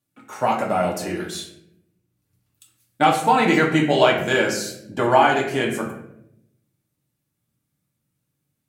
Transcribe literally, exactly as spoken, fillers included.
crocodile tears. Now, it's funny to hear people like this deride a kid for